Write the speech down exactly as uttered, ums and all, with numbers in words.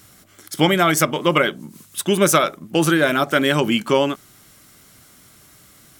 Spomínali sa, dobre, skúsme sa pozrieť aj na ten jeho výkon.